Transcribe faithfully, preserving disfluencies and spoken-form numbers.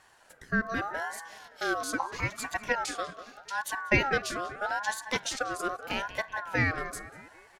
Crew members who some parts of the country need some mandatory religious extremism and ethnic violence.